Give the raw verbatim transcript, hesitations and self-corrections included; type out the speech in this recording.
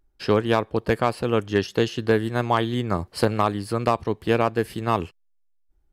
ușor, iar poteca se lărgește și devine mai lină, semnalizând apropierea de final.